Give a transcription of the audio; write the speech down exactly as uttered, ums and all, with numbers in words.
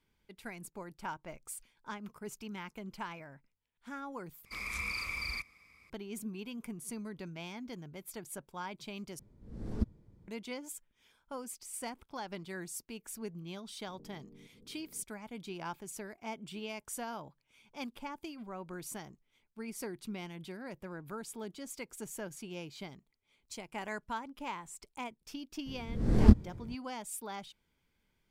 Transport Topics. I'm Christy McIntyre. How are th- companies meeting consumer demand in the midst of supply chain shortages? Host Seth Clevenger speaks with Neil Shelton, Chief Strategy Officer at G X O, and Kathy Roberson, Research Manager at the Reverse Logistics Association. Check out our podcast at ttn.ws slash